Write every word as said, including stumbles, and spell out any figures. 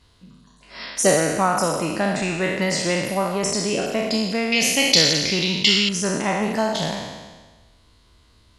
Several parts of the country witnessed rainfall yesterday, affecting various sectors including tourism and agriculture.